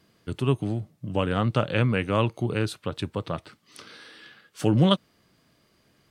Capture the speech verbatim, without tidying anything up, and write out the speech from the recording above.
legătură cu varianta m egal cu e supra c pătrat. Formula